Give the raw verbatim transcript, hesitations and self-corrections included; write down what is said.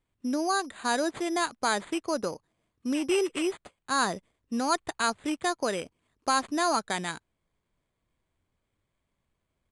ᱱᱚᱣᱟ ᱜᱷᱟᱨᱚᱸᱡᱽ ᱨᱮᱱᱟᱜ ᱯᱟᱹᱨᱥᱤ ᱠᱚᱫᱚ ᱢᱤᱰᱤᱞ ᱤᱥᱴ ᱟᱨ ᱱᱚᱨᱛᱷ ᱟᱯᱷᱨᱤᱠᱟ ᱠᱚᱨᱮ ᱯᱟᱥᱱᱟᱣ ᱟᱠᱟᱱᱟ ᱾